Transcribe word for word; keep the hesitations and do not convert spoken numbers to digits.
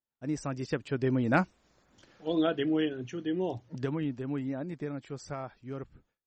아니 상지샵 초 데모이나? 어, 나 데모이 초 데모. 데모이 데모이 아니 대랑 초사 유럽